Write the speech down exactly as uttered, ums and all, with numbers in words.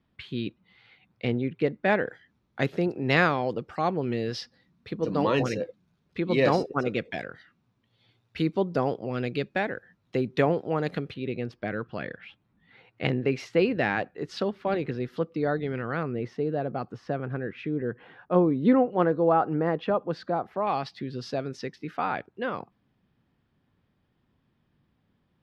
peat, and you'd get better. I think now the problem is people don't want to people yes, don't want to get better. People don't want to get better. They don't want to compete against better players. And they say that. It's so funny because they flip the argument around. They say that about the seven hundred shooter. Oh, you don't want to go out and match up with Scott Frost, who's a seven sixty-five. No.